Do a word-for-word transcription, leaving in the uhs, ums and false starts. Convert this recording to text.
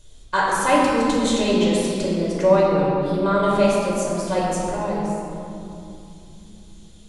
At the sight of the two strangers seated in his drawing room, he manifested some slight surprise.